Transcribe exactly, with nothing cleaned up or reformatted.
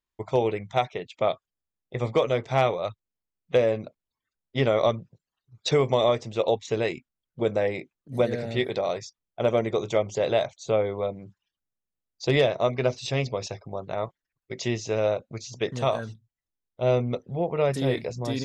recording package. But if I've got no power, then you know, I'm two of my items are obsolete when they when the Yeah. computer dies, and I've only got the drum set left. So um, so yeah, I'm gonna have to change my second one now, which is uh, which is a bit Yeah. tough. Um, what would I Do take you as do my you